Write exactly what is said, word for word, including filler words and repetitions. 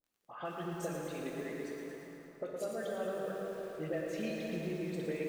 one hundred seventeen degrees. But summer's not over. The event's heat continues to bake